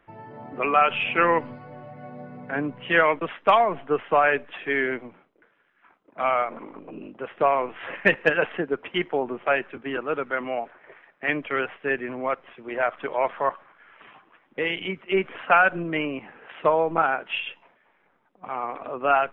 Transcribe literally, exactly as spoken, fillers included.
the last show until the stars decide to, um, the stars, let's say the people decide to be a little bit more interested in what we have to offer. It, it, it saddened me so much uh, that